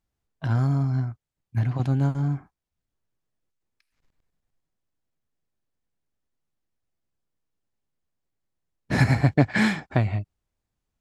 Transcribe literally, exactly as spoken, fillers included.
ああ、なるほどな。はいはい。